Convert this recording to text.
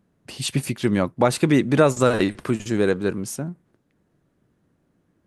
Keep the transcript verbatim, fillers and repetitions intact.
Hiçbir fikrim yok. Başka bir biraz daha ipucu verebilir misin?